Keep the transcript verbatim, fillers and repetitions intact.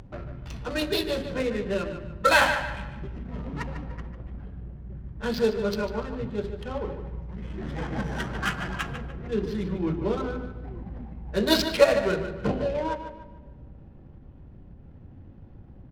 I mean, they just painted them black. I said to myself, why didn't they just tell him? Didn't see who it was. And this cat went,